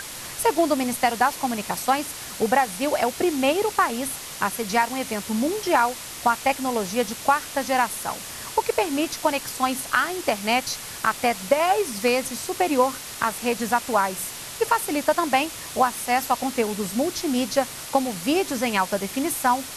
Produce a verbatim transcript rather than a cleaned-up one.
Segundo o Ministério das Comunicações, o Brasil é o primeiro país a sediar um evento mundial com a tecnologia de quarta geração, o que permite conexões à internet até dez vezes superior às redes atuais e facilita também o acesso a conteúdos multimídia, como vídeos em alta definição